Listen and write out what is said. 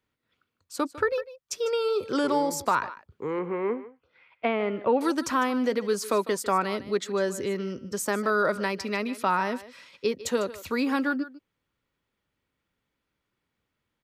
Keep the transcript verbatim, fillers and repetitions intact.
So a pretty teeny little spot. Mm-hmm. And over the time that it was focused on it, which was in December of nineteen ninety-five, it took three hundred